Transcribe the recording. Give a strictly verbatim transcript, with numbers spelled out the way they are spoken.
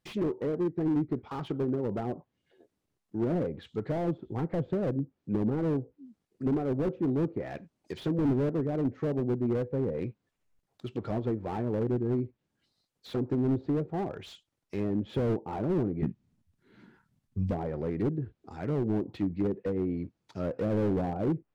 you know, everything you could possibly know about regs, because, like I said, no matter no matter what you look at, if someone ever got in trouble with the F A A, it's because they violated a something in the C F Rs. And so I don't want to get violated. I don't want to get a uh, L O I